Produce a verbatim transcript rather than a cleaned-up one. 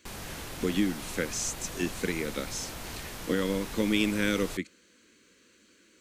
på julfest i fredags. Och jag kom in här och fick